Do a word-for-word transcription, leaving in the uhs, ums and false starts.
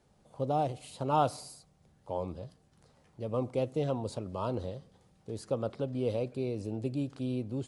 खुदा शनास कौम है। जब हम कहते हैं हम मुसलमान हैं तो इसका मतलब ये है कि ज़िंदगी की दूसरी